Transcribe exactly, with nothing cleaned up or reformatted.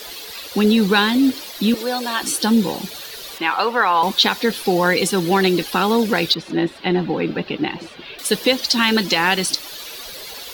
When you run, you will not stumble. Now, overall, chapter four is a warning to follow righteousness and avoid wickedness. It's the fifth time a dad is